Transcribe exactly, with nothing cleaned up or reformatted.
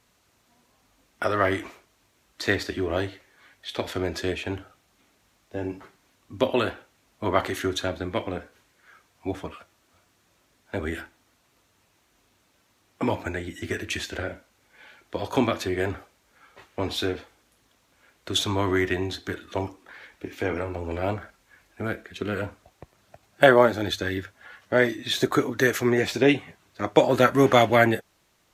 at the right taste that you like, stop fermentation, then bottle it, or rack it a few times, then bottle it, waffle it. Anyway, yeah, I'm hoping that you, you get the gist of that. But I'll come back to you again once I've done some more readings, a bit long, a bit further down along the line. Anyway, catch you later. Hey everyone, it's only Steve. Right, just a quick update from yesterday. I bottled that rhubarb wine